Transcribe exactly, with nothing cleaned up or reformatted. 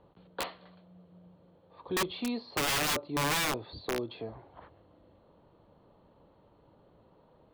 включи салават юлаев в сочи